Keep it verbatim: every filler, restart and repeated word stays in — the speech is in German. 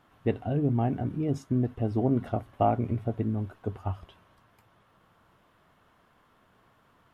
Wird allgemein am ehesten mit Personenkraftwagen in Verbindung gebracht.